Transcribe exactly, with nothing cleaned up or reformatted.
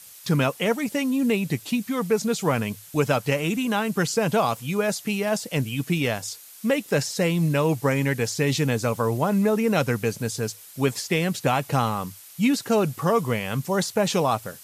to mail everything you need to keep your business running with up to eighty-nine percent off U S P S and U P S. Make the same no-brainer decision as over one million other businesses with Stamps dot com. Use code PROGRAM for a special offer.